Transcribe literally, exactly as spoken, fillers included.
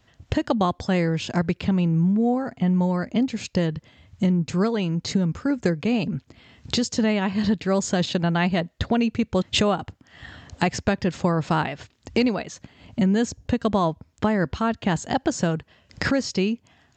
Pickleball players are becoming more and more interested in drilling to improve their game. Just today I had a drill session and I had twenty people show up. I expected four or five. Anyways, in this Pickleball Fire podcast episode, Christy,